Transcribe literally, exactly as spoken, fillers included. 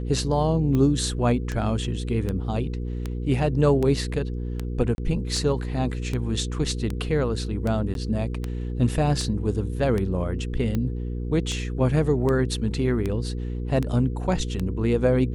His long, loose white trousers gave him height. He had no waistcoat, but a pink silk handkerchief was twisted carelessly round his neck and fastened with a very large pin, which, whatever were its materials, had unquestionably a very